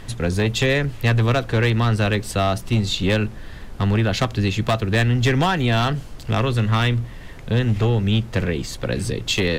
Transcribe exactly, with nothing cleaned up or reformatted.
unsprezece. E adevărat că Ray Manzarek s-a stins și el, a murit la șaptezeci și patru de ani în Germania, la Rosenheim, în două mii treisprezece.